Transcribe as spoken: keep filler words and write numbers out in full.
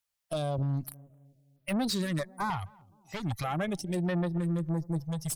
Um, en mensen zijn er A, helemaal klaar mee met die, met, met, met, met, met, met, met die